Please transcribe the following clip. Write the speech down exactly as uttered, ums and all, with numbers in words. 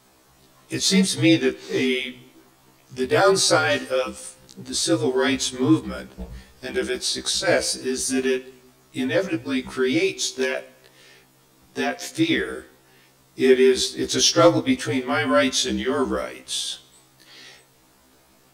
it seems to me that a, the downside of the civil rights movement and of its success is that it inevitably creates that, that fear. It is, it's a struggle between my rights and your rights.